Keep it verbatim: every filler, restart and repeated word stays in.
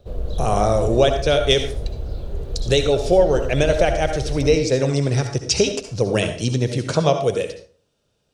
Uh, what uh, if they go forward? As a matter of fact, after three days, they don't even have to take the rent, even if you come up with it.